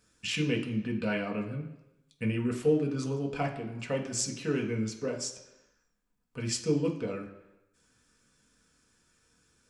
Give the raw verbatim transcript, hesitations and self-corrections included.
Shoemaking did die out of him, and he refolded his little packet and tried to secure it in his breast. But he still looked at her.